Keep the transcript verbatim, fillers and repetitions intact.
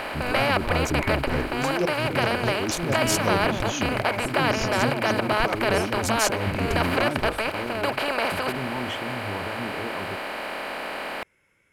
मैं अपने मन ਕਰਨ ਲਈ ਕਈ ਵਾਰ ਅਧਿਕਾਰੀ ਨਾਲ ਗੱਲਬਾਤ ਕਰਨ ਤੋਂ ਬਾਅਦ ਨਫ਼ਰਤ ਅਤੇ ਦੁਖੀ ਮਹਿਸੂਸ